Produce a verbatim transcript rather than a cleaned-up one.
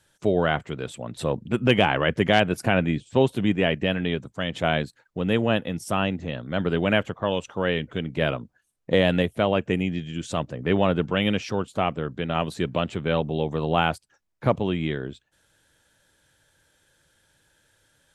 for after this one. So the, the guy, right? The guy that's kind of the, supposed to be the identity of the franchise. When they went and signed him, remember, they went after Carlos Correa and couldn't get him. And they felt like they needed to do something. They wanted to bring in a shortstop. There have been obviously a bunch available over the last couple of years.